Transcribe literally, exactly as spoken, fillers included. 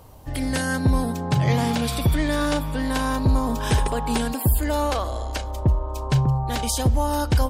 L'amour, l'amour, c'est flam, flam, body on the floor. Now this your walk